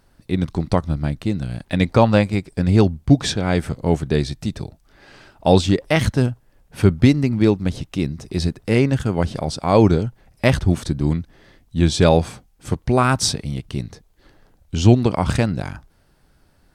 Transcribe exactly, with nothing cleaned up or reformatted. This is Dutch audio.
in het contact met mijn kinderen. En ik kan denk ik een heel boek schrijven over deze titel. Als je echte verbinding wilt met je kind, is het enige wat je als ouder echt hoeft te doen, jezelf verplaatsen in je kind. Zonder agenda.